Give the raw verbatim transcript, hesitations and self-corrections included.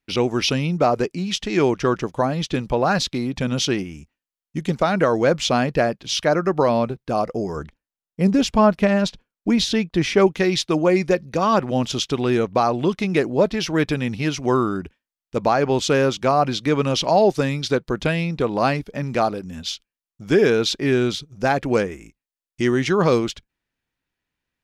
is overseen by the East Hill Church of Christ in Pulaski, Tennessee. You can find our website at scattered abroad dot org. In this podcast, we seek to showcase the way that God wants us to live by looking at what is written in His Word. The Bible says God has given us all things that pertain to life and godliness. This is That Way. Here is your host,